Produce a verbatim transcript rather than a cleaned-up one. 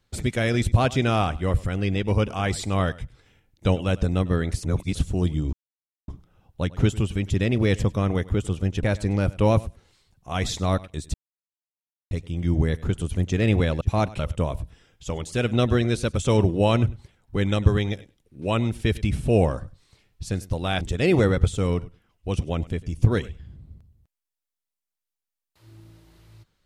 Mikaelis Pagina, your friendly neighborhood eye snark. Don't let the numbering snookies fool you. Like Crystal's Vintage Anywhere took on where Crystal's Vintage Casting left off, Eye Snark is t- taking you where Crystal's Vintage Anywhere pod left off. So instead of numbering this episode one, we're numbering one fifty-four, since the last Vintage Anywhere episode was one fifty-three.